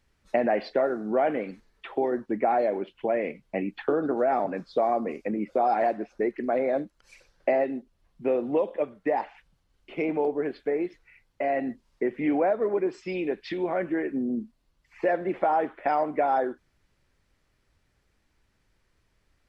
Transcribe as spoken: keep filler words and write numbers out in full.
And I started running towards the guy I was playing, and he turned around and saw me, and he saw I had the stake in my hand, and the look of death came over his face. And if you ever would have seen a two hundred seventy-five pound guy